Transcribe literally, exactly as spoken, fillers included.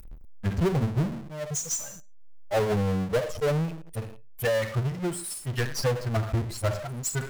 Men det var nu. Ja, det er så sejt. Og jeg tror, at da Cornelius igen sagde til Marcus første gang, så